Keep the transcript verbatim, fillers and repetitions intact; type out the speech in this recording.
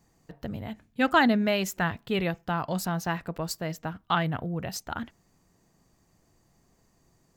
käyttäminen. Jokainen meistä kirjoittaa osan sähköposteista aina uudestaan.